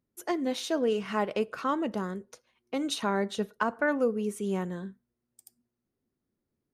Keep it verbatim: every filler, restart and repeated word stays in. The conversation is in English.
Initially had a commandant in charge of Upper Louisiana.